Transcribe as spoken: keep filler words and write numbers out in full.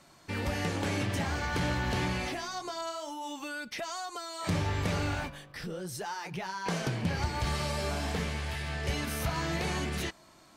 When we die, come over, come over, 'cause I gotta know.